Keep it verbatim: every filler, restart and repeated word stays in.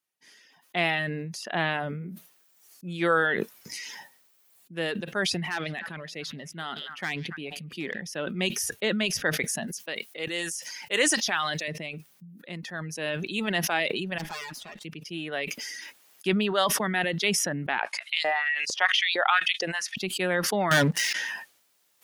and um, you're the the person having that conversation is not trying to be a computer. So it makes it makes perfect sense. But it is it is a challenge, I think, in terms of even if I even if I ask ChatGPT, like, give me well formatted JSON back and structure your object in this particular form,